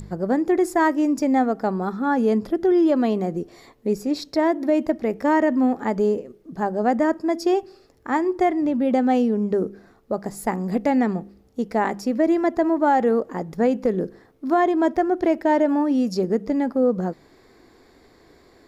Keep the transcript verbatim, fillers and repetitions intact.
భగవంతుడు సాగించిన ఒక మహాయంత్రతుల్యమైనది. విశిష్టాద్వైత ప్రకారము అదే భగవదాత్మచే అంతర్నిబిడమై ఉండు ఒక సంఘటనము. ఇక చివరి మతము వారు అద్వైతులు. వారి మతము ప్రకారము ఈ జగత్తునకు భగ